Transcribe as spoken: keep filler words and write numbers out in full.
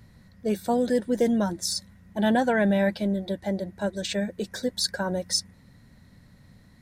They folded within months, and another American independent publisher, Eclipse Comics.